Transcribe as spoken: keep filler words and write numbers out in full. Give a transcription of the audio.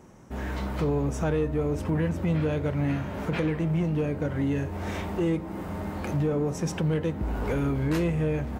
तो सारे जो स्टूडेंट्स भी इंजॉय कर रहे हैं, फैकल्टी भी इंजॉय कर रही है। एक जो है वो सिस्टमेटिक वे है